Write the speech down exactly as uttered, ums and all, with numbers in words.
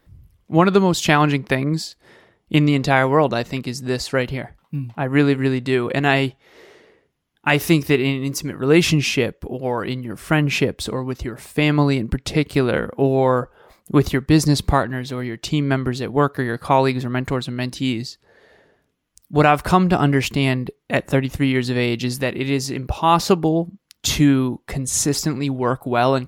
One of the most challenging things in the entire world, I think, is this right here. Mm. I really, really do. And I I think that in an intimate relationship or in your friendships or with your family in particular or with your business partners or your team members at work or your colleagues or mentors or mentees, what I've come to understand at thirty-three years of age is that it is impossible to consistently work well and